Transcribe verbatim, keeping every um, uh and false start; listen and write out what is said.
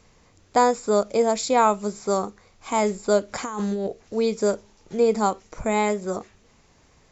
Thus, it shelves has come with net price.